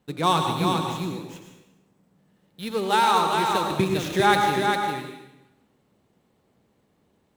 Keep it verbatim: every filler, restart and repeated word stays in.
the God that God you worship. You've allowed yourself to be distracted